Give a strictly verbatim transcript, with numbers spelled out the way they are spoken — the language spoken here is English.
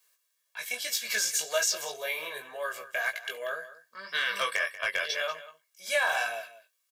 I think it's because it's less of a lane and more of a back door. Mm-hmm. Mm, okay, I gotcha. You know? Yeah.